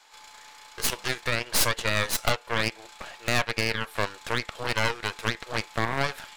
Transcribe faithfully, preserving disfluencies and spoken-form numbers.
This will do things such as upgrade Navigator from three point oh to three point five.